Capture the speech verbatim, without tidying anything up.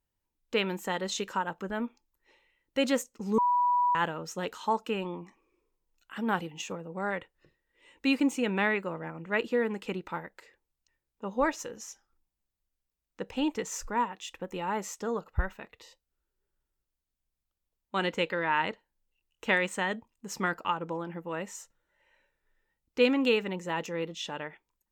Damon said as she caught up with him. They just loom shadows, like hulking... I'm not even sure the word. But you can see a merry-go-round right here in the kiddie park. The horses. The paint is scratched, but the eyes still look perfect. Want to take a ride? Carrie said, the smirk audible in her voice. Damon gave an exaggerated shudder.